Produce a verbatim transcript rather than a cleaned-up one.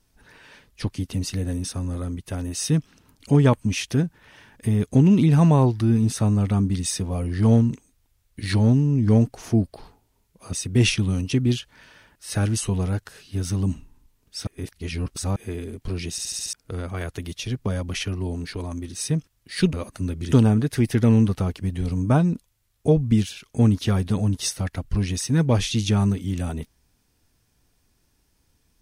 çok iyi temsil eden insanlardan bir tanesi. O yapmıştı. Ee, onun ilham aldığı insanlardan birisi var. John, John Yong-Fook. Aslında beş yıl önce bir servis olarak yazılım projesi hayata geçirip bayağı başarılı olmuş olan birisi. Şu da adında bir dönemde Twitter'dan onu da takip ediyorum ben. O bir on iki ayda on iki startup projesine başlayacağını ilan etti.